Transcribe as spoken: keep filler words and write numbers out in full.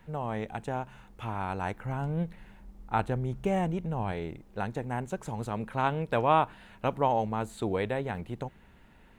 หน่อยอาจจะผ่าหลายครั้งอาจจะมีแก้นิดหน่อยหลังจากนั้นสัก สองถึงสาม ครั้งแต่ว่ารับรองออกมาสวยได้อย่างที่ต้อง